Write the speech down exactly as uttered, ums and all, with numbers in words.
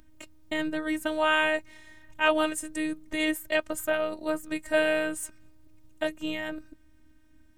And the reason why I wanted to do this episode was because, again,